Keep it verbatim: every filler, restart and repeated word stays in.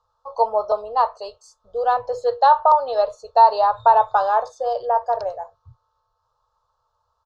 como dominatrix durante su etapa universitaria para pagarse la carrera.